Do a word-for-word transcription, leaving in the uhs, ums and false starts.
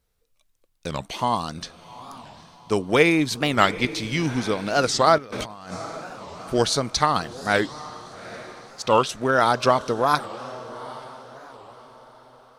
in a pond, the waves may not get to you who's on the other side of the pond for some time, right? Starts where I dropped the rock.